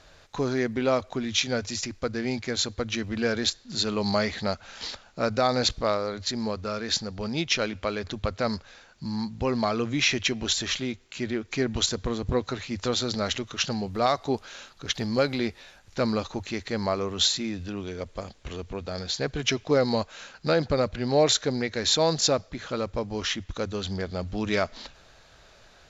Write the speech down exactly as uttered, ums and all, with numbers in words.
ko je bila količina tistih padavin, ker so pač že bile res zelo majhna. Danes pa recimo, da res ne bo nič ali pa le tu pa tam bolj malo više, če boste šli, kjer, kjer boste pravzaprav kar hitro se znašli v kakšnem oblaku, v kakšni megli, tam lahko kje kaj malo rosi, drugega pa pravzaprav danes ne pričakujemo. No in pa na Primorskem nekaj sonca, pihala pa bo šibka do zmerna burja.